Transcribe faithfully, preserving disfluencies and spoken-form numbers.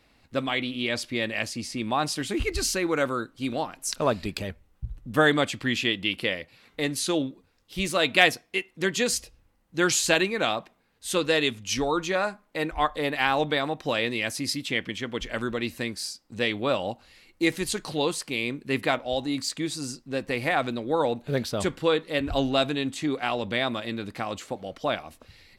the mighty E S P N S E C monster, so he can just say whatever he wants. I like D K. Very much appreciate D K. And so he's like, guys, it, they're just, they're setting it up so that if Georgia and, and Alabama play in the S E C championship, which everybody thinks they will, if it's a close game, they've got all the excuses that they have in the world I think so. to put an eleven and two Alabama into the college football playoff.